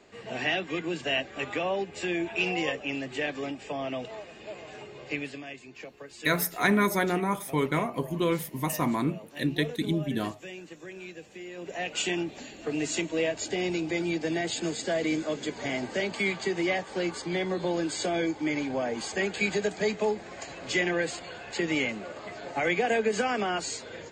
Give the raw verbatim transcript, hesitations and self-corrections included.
Uh, how good was that? A gold to India in the javelin final. He was amazing chopper. Erst einer seiner Nachfolger, Rudolf Wassermann, entdeckte ihn wieder. Action from this simply outstanding venue, the National Stadium of Japan. Thank you to the athletes, memorable in so many ways. Thank you to the people, generous to the end. Arigato gozaimasu.